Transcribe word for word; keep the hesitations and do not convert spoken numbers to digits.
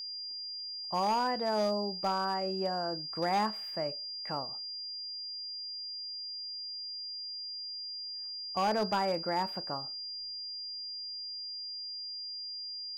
autobiographical, autobiographical.